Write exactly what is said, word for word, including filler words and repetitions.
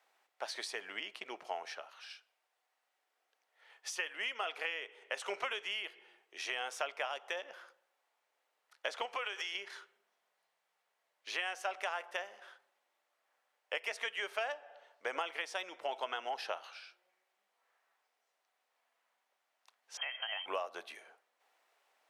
Parce que c'est lui qui nous prend en charge. C'est lui malgré, est-ce qu'on peut le dire, j'ai un sale caractère? Est-ce qu'on peut le dire? J'ai un sale caractère? Et qu'est-ce que Dieu fait? Ben malgré ça, il nous prend quand même en charge. C'est la gloire de Dieu.